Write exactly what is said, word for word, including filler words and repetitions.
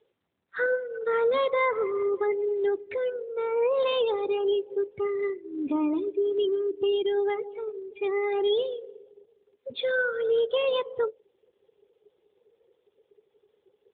ಹಂಬಲದವನು ಕಣ್ಣಲ್ಲಿ ಅರಳಿಸುತ್ತ ಗಳದಿ ನಿಂತಿರುವ ಸಂಚಾರಿ ಜೋಳಿಗೆ ಎತ್ತು